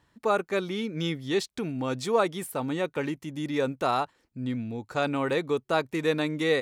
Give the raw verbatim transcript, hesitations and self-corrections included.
ಪಾರ್ಕಲ್ಲಿ ನೀವ್ ಎಷ್ಟ್ ಮಜ್ವಾಗಿ ಸಮಯ ಕಳೀತಿದೀರಿ ಅಂತ ನಿಮ್ ಮುಖ ನೋಡೇ ಗೊತ್ತಾಗ್ತಿದೆ ನಂಗೆ.